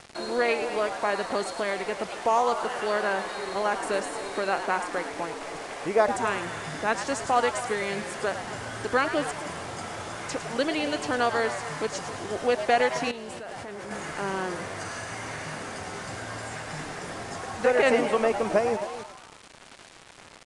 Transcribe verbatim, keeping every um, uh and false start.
Great look by the post player to get the ball up the floor to Alexis for that fast break point. He got time. That's just called experience, but the Broncos t limiting the turnovers, which with better teams that can um, better that can, teams will make them pay.